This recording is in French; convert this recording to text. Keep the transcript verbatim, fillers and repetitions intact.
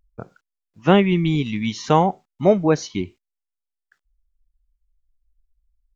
vingt-huit mille huit cents Montboissier